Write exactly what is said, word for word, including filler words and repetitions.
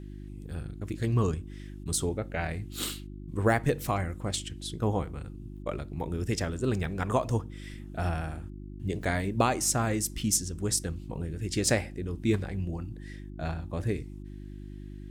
uh, các vị khách mời một số các cái rapid fire questions, những câu hỏi mà gọi là mọi người có thể trả lời rất là ngắn ngắn gọn thôi. Uh, những cái bite-sized pieces of wisdom mọi người có thể chia sẻ. Thì đầu tiên là anh muốn uh, có thể